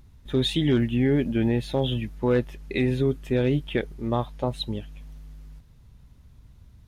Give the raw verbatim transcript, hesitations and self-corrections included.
C'est aussi le lieu de naissance du poète ésotérique Martin Smirk.